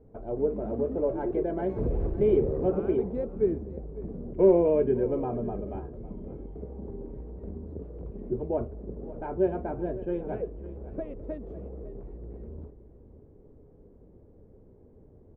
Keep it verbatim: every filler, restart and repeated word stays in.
อาวุธอาวุธสโลว์ทาร์เก็ตได้ไหมนี่เพิ่มสปีดโอ้เดี๋ยวเดี๋ยวมันมามันมามันมาอยู่ข้างบนตามเพื่อนครับตามเพื่อนช่วยกัน